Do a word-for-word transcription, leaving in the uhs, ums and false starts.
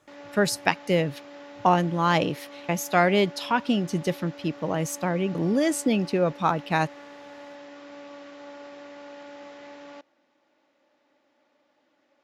perspective on life. I started talking to different people. I started listening to a podcast.